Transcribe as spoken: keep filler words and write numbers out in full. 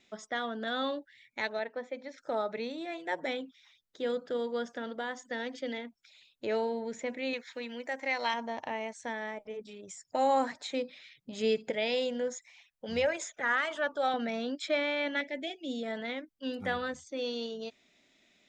Gostar ou não, é agora que você descobre. E ainda bem que eu tô gostando bastante, né? Eu sempre fui muito atrelada a essa área de esporte, de treinos. O meu estágio atualmente é na academia, né? Então, Ah, assim.